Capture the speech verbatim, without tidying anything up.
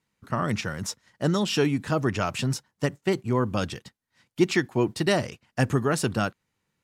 car insurance, and they'll show you coverage options that fit your budget. Get your quote today at Progressive dot com.